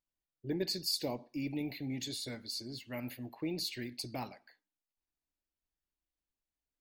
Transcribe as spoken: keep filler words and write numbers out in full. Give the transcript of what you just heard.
Limited-stop evening commuter services run from Queen Street to Balloch.